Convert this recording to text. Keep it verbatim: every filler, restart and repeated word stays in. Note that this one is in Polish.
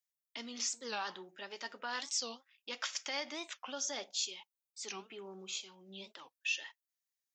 Emil zbladł prawie tak bardzo, jak wtedy w klozecie. Zrobiło mu się niedobrze.